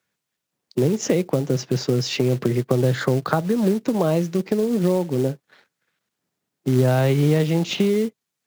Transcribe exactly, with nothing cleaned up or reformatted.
Nem sei quantas pessoas tinham, porque quando é show cabe muito mais do que num jogo, né? E aí a gente